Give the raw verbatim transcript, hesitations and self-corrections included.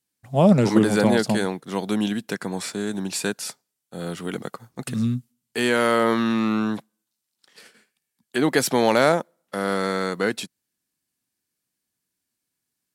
Ouais, on a joué les années, ok, donc genre deux mille huit, t'as commencé, deux mille sept, euh, jouer là-bas, quoi. Ok. Mm-hmm. Et, euh, et donc à ce moment-là, euh, bah ouais, tu